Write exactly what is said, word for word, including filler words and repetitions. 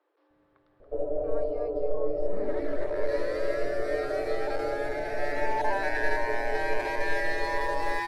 Моя геройская.